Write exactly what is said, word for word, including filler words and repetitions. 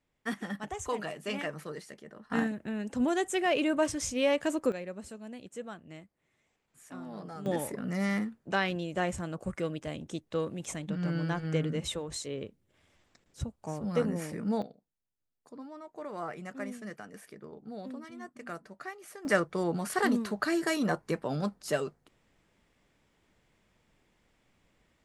まあ確か今回、前回にね、もそうでしたけど、はい。うんうん、友達がいる場所、知り合い、家族がいる場所がね、一番ね、あの、そうなんですもよね。う、第二、第三の故郷みたいにきっとミキさんにうーとってはもうなってるでん、しょうし、そっか、そうでも、なんですよ。もう、子供の頃は田舎に住んうん、でたんですけど、もう大うんうん人になってから都会に住んじゃうと、もうさらに都うんうん。会がいいなってやっぱ思っちゃう